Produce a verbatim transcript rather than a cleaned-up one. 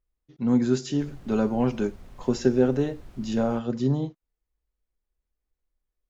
non exhaustive de la branche de Croceverde Giardini.